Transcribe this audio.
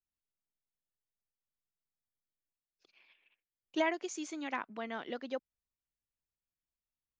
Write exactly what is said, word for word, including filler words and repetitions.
Claro que sí, señora. Bueno, lo que yo